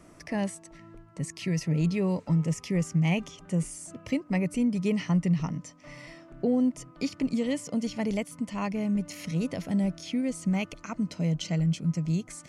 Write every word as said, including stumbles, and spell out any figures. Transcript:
Podcast, das Curious Radio und das Curious Mag, das Printmagazin, die gehen Hand in Hand. Und ich bin Iris und ich war die letzten Tage mit Fred auf einer Curious Mag Abenteuer Challenge unterwegs.